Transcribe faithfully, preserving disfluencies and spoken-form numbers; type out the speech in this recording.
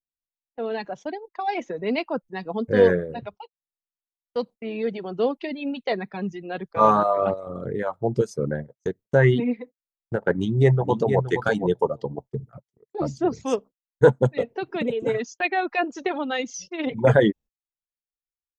でもなんかそれも可愛いですよね。猫ってなんかほんえと、なんえ。かペットっていうよりも同居人みたいな感じになるからなんかああ、いや、ほんとですよね。絶対、ね。なんか人間のこともでかい猫だと思ってんなっていうそう感じです。そうそう。ね、特にね、従う感じでもないし。ない。